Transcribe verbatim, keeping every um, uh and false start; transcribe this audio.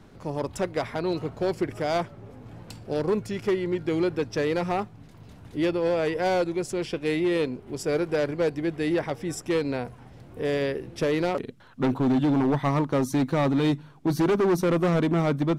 ka hortagga xanuunka Covid-ka ah oo runtii ka yimid dawladda China iyadoo ay aad uga soo shaqeeyeen wasaaradda arrimaha dibadda iyo xafiiskeena ee China dhankooda iyaguna waxa halkaas ka hadlay wasiirada wasaaradda arrimaha dibadda